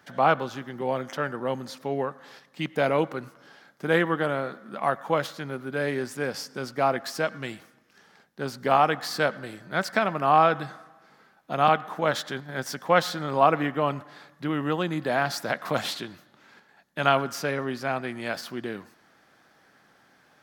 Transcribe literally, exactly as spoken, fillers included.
Your Bibles, you can go on and turn to Romans four. Keep that open. Today we're going to, our question of the day is this: does God accept me? Does God accept me? And that's kind of an odd, an odd question. And it's a question that a lot of you are going, do we really need to ask that question? And I would say a resounding yes, we do.